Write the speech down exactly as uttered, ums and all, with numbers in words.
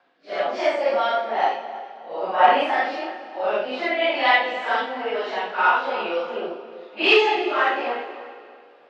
చేస్తే బాగుంటుంది. ఒక బండి సంజయ్, ఒక కిషన్ రెడ్డి లాంటి సంఘ విమోచన కాంక్ష యోధులు బీజేపీ పార్టీ